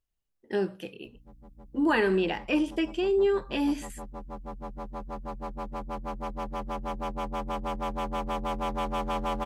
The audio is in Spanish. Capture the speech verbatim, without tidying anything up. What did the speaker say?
Ok. Bueno, mira, el tequeño es